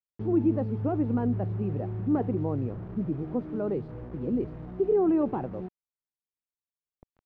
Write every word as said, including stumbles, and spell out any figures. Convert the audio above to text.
Mullidas y suaves mantas fibra, matrimonio, dibujos flores, pieles, tigre o leopardo.